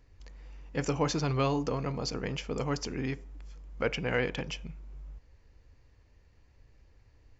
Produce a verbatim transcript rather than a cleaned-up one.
If the horse is unwell, the owner must arrange for the horse to receive veterinary attention.